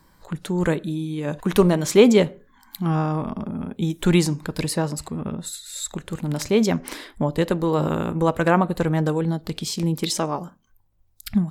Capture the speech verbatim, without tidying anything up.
культура и культурное наследие и туризм, который связан с, с культурным наследием. Вот, это была, была программа, которая меня довольно-таки сильно интересовала.